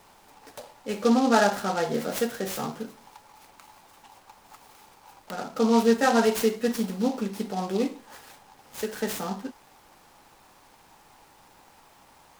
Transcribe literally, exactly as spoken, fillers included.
Et comment on va la travailler? Bah, c'est très simple. Voilà. Comment je vais faire avec ces petites boucles qui pendouillent? C'est très simple.